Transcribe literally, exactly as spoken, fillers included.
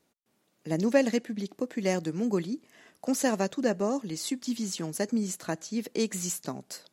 La nouvelle République populaire de Mongolie conserva tout d'abord les subdivisions administratives existantes.